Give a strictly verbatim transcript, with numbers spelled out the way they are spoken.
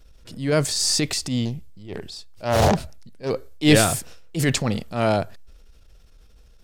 You have sixty years. Uh, if yeah. if you're twenty. Uh,